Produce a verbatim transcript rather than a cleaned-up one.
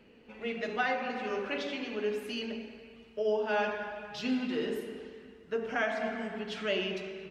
Read the Bible, if you're a Christian, you would have seen or heard Judas, the person who betrayed